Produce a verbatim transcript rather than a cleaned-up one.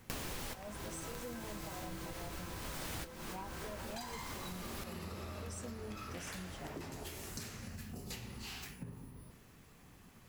As the season went on, however, Roger and the team became increasingly disenchanted.